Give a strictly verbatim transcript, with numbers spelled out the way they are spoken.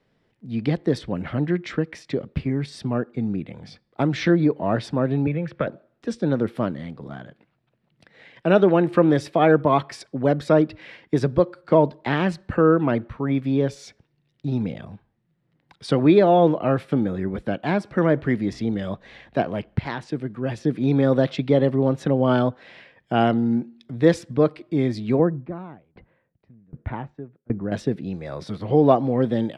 You get this one hundred tricks to appear smart in meetings. I'm sure you are smart in meetings, but just another fun angle at it. Another one from this Firebox website is a book called As Per My Previous Email. So we all are familiar with that. As per my previous email, that like passive-aggressive email that you get every once in a while. Um, this book is your guide to the passive-aggressive emails. There's a whole lot more than